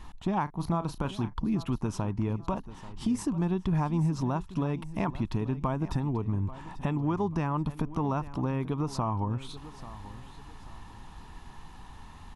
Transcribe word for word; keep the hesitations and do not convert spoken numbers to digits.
Jack was not especially pleased with this idea, but he submitted to having his left leg amputated by the Tin Woodman and whittled down to fit the left leg of the Sawhorse.